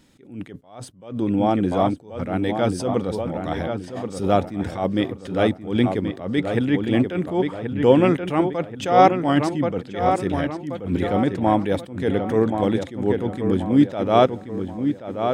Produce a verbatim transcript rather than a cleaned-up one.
उनके पास बदउनवान निज़ाम को हराने का जबरदस्त मौका है। सदारती इंतखाब में इब्तदाई पोलिंग के मुताबिक हिलरी क्लिंटन को डोनाल्ड ट्रंप पर चार पॉइंट्स की बढ़ती हासिल है। अमेरिका में तमाम रियासतों के इलेक्टोरल कॉलेज के वोटों की मजमूई तादाद